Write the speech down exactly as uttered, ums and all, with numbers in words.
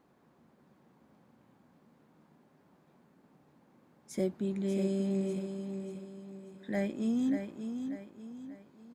Saya pilih fly in,